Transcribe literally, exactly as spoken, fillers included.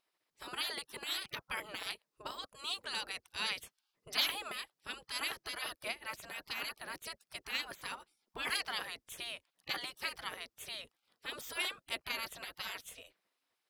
हमरा लिखनाइ आ पढ़नाइ बहुत नीक लगैत अछि, जाहिमे हम तरह तरह के रचनाकारक रचित किताब सब पढ़ैत रहैत छी आ लिखैत रहैत छी। हम स्वयं एकटा रचनाकार छी।